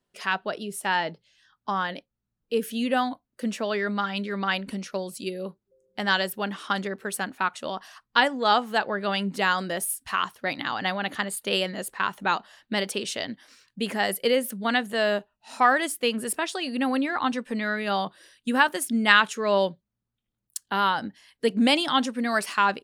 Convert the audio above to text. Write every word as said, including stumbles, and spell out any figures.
Cap what you said on if you don't control your mind, your mind controls you. And that is one hundred percent factual. I love that we're going down this path right now. And I want to kind of stay in this path about meditation because it is one of the hardest things, especially, you know, when you're entrepreneurial, you have this natural, um, like many entrepreneurs have